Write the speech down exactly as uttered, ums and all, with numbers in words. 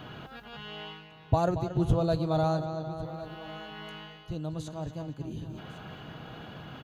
पार्वती पूछवा लगी महाराज ते नमस्कार क्या करिए